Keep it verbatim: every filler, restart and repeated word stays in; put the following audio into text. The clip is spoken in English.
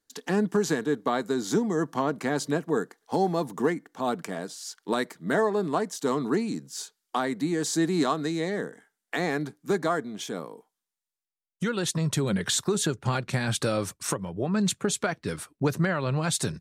and presented by the Zoomer Podcast Network, home of great podcasts like Marilyn Lightstone Reads, Idea City on the Air, and The Garden Show. You're listening to an exclusive podcast of From a Woman's Perspective with Marilyn Weston.